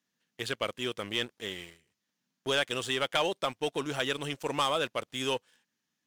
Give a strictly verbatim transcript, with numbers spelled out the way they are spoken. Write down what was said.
ese partido también eh, pueda que no se lleve a cabo. Tampoco Luis ayer nos informaba del partido